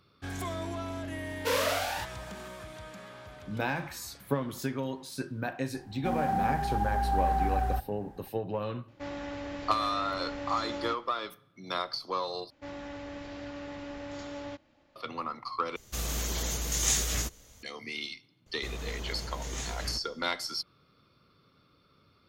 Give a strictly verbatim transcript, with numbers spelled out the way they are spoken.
Max from Sigil. Is it? Do you go by Max or Maxwell? Do you like the full, the full blown? Uh, I go by Maxwell, and when I'm credited, you know me day to day, just call me Max. So Max is